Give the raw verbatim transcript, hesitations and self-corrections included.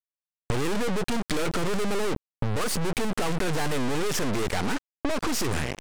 Railway booking क्लर्कहरूले मलाई बस booking counter जाने निर्देशन दिएकामा म खुसी भएँ।